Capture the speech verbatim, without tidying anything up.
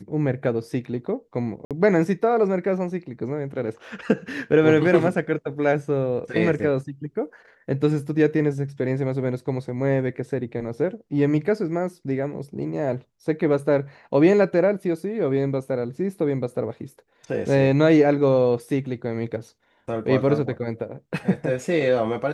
un mercado cíclico, como, bueno, en sí todos los mercados son cíclicos, no voy a entrar a eso, pero me refiero más a corto plazo, un Sí, sí. mercado cíclico, entonces tú ya tienes experiencia más o menos cómo se mueve, qué hacer y qué no hacer, y en mi caso es más, digamos, lineal, sé que va a estar o bien lateral sí o sí, o bien va a estar alcista, o bien va a estar bajista. Sí, sí. Eh, no hay algo cíclico en mi caso, Tal y cual, por tal eso te cual. comentaba. Este, sí, no, me parece